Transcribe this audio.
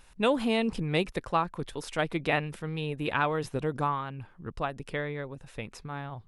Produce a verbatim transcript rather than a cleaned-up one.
"No hand can make the clock which will strike again for me the hours that are gone," replied the carrier with a faint smile.